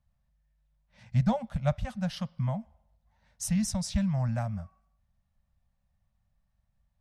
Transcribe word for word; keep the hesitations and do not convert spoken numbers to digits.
Et donc, la pierre d'achoppement, c'est essentiellement l'âme.